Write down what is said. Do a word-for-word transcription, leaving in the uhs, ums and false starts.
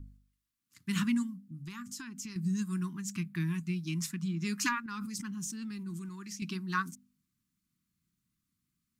Men har vi nogle værktøjer til at vide, hvornår man skal gøre det, Jens? Fordi det er jo klart nok, hvis man har siddet med Novo Nordisk igennem lang tid,